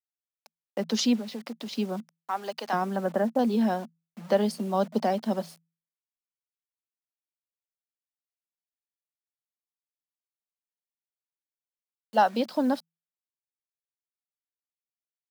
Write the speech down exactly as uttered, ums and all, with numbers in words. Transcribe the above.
توشيبا، شركة توشيبا عاملة كده، عاملة مدرسة ليها بتدرس المواد بتاعتها بس. لا، بيدخل نفس